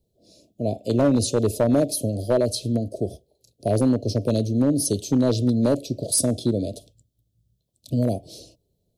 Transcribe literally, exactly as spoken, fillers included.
Voilà. Et là, on est sur des formats qui sont relativement courts. Par exemple, donc, au championnat du monde, c'est tu nages mille mètres, tu cours cinq kilomètres. Voilà.